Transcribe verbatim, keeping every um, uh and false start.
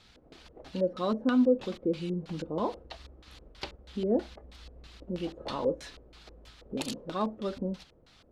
Wenn du es raus haben willst, drückst du hier hinten drauf. Hier. Dann geht es raus. Hier hinten drauf drücken.